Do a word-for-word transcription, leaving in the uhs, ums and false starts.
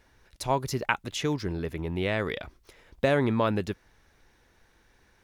targeted at the children living in the area. Bearing in mind the de-